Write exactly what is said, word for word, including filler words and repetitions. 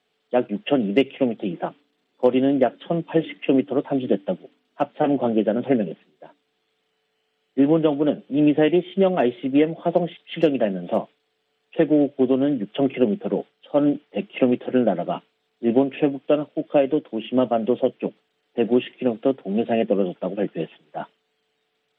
약 육천이백 킬로미터 이상, 거리는 약 천팔십 킬로미터로 탐지됐다고 합참 관계자는 설명했습니다. 일본 정부는 이 미사일이 신형 아이씨비엠 화성 십칠형이라면서 최고 고도는 육천 킬로미터로 천백 킬로미터를 날아가 일본 최북단 홋카이도 도시마 반도 서쪽 백오십 킬로미터 동해상에 떨어졌다고 발표했습니다.